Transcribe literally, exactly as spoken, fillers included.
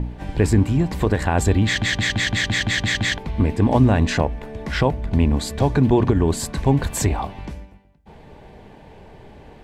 Präsentiert von der Käserist mit dem Online-Shop shop Bindestrich toggenburgerlust punkt c h.